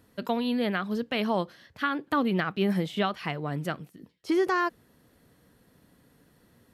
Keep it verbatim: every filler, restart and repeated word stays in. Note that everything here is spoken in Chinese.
的供应链啊，或是背后它到底哪边很需要台湾这样子。其实大家